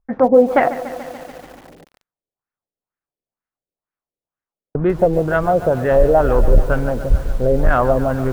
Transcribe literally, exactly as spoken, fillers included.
તો હોય છે અરબી સમુદ્રમાં સર્જાયેલા લો પ્રેશરને લઈને હવામાન